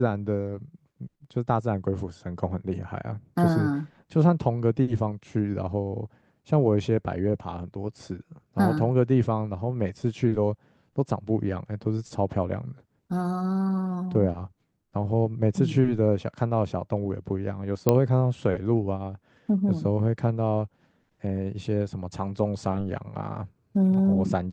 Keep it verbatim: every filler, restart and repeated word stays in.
然的，就是大自然鬼斧神工很厉害啊，就是、嗯、就算同个地方去，然后像我有一些百岳爬很多次，然后同个地方，嗯、然后每次去都都长不一样，哎、欸，都是超漂亮的。哦，对啊，然后每次去的小、嗯、看到的小动物也不一样，有时候会看到水鹿啊，嗯、有时候会看到，诶、欸、一些什么长鬃山羊啊，嗯、然后山